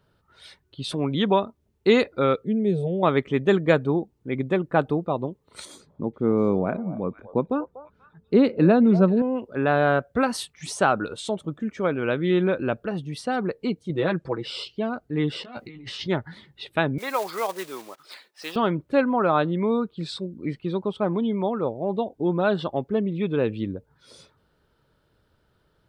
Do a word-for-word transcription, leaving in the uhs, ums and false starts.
qui sont libres, et euh, une maison avec les Delgado, les Delgado, pardon. Donc euh, ouais, ouais, pourquoi pas. Et là, nous avons la place du Sable, centre culturel de la ville. La place du Sable est idéale pour les chiens, les chats et les chiens. J'ai fait un mélangeur des deux, moi. Ces gens aiment tellement leurs animaux qu'ils sont, qu'ils ont construit un monument leur rendant hommage en plein milieu de la ville.